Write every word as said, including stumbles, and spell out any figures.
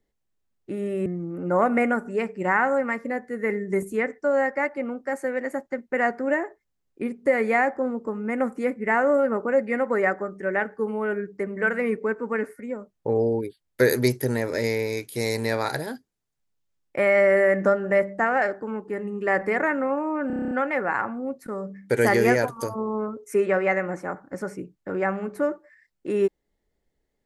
Y no, menos diez grados, imagínate del desierto de acá que nunca se ven esas temperaturas, irte allá como con menos diez grados, y me acuerdo que yo no podía controlar como el temblor de mi cuerpo por el frío. Uy, pe- ¿viste neva- eh, que nevara? Eh, donde estaba, como que en Inglaterra no, no nevaba mucho, Pero salía llovía harto. como, sí, llovía demasiado, eso sí, llovía mucho.